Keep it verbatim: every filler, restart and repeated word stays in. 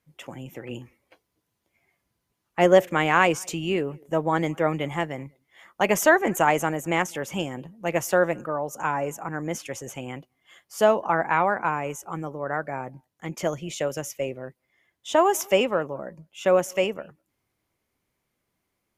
twenty-three. I lift my eyes to you, the one enthroned in heaven. Like a servant's eyes on his master's hand, like a servant girl's eyes on her mistress's hand, so are our eyes on the Lord our God, until he shows us favor. Show us favor, Lord. Show us favor.